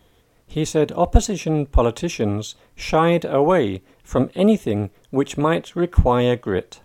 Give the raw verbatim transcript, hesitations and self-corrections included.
He said opposition politicians shied away from anything which might require grit.